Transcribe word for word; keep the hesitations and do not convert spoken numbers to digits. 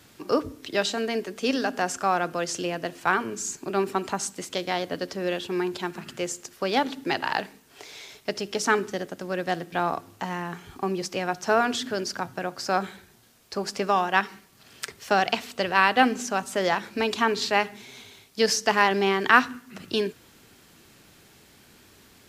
upp. Jag kände inte till att det här Skaraborgsleder fanns och de fantastiska guidade turer som man kan faktiskt få hjälp med där. Jag tycker samtidigt att det vore väldigt bra eh, om just Eva Törns kunskaper också togs tillvara för eftervärlden så att säga. Men kanske just det här med en app. In-